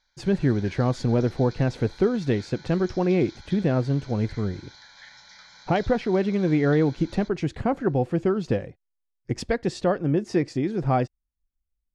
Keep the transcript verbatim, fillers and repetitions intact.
Smith here with the Charleston weather forecast for Thursday, September twenty-eighth, two thousand twenty-three. High pressure wedging into the area will keep temperatures comfortable for Thursday. Expect to start in the mid sixties with highs